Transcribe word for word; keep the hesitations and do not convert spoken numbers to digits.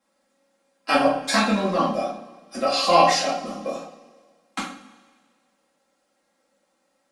an octagonal number and a Harshad number.